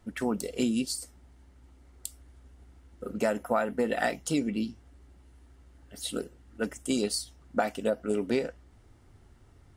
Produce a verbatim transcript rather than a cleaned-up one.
or toward the east. But we got quite a bit of activity. Let's look, look at this, back it up a little bit.